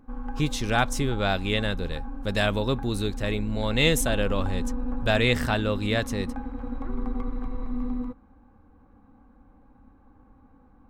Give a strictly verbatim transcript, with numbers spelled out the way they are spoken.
هیچ ربطی به بقیه نداره و در واقع بزرگترین مانع سر راهت برای خلاقیتت